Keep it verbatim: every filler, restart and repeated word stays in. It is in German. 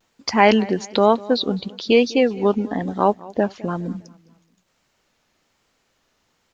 Teile des Dorfes und die Kirche wurden ein Raub der Flammen.